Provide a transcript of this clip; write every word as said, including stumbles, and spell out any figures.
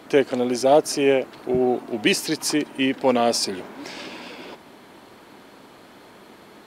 te kanalizacije u, u Bistrici i po naselju.